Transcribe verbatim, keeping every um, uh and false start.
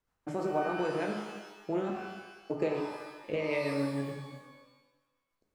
Fase cuatro puede ser. Uno. Ok. Eh,